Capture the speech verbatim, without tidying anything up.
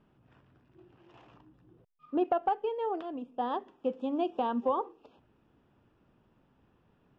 Mi papá tiene una amistad que tiene campo